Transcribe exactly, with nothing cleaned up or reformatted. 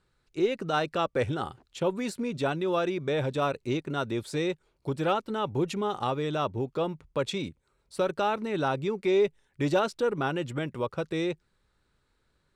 એક દાયકા પહેલાં, છવ્વીસમી જાન્યુઆરી બે હજાર એક ના દિવસે, ગુજરાતના ભુજમાં આવેલા ભૂકંપ પછી, સરકારને લાગ્યું કે, ડિઝાસ્ટર મેનેજમેન્ટ વખતે,